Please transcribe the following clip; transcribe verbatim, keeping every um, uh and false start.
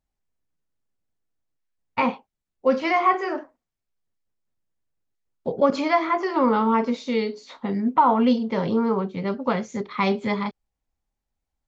哎，我觉得他这个，我我觉得他这种的话就是纯暴力的，因为我觉得不管是牌子还